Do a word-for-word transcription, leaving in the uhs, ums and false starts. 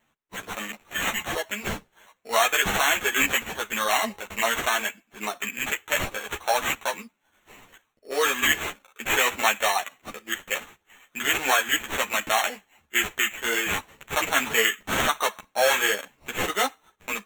with some feature weapons, or other times they didn't think this has been around, there's no sign that there might be an insect pest that is causing the problem, or the loose itself might die, or the loose death. And the reason why loose itself might die is because sometimes they suck up all the, the sugar from the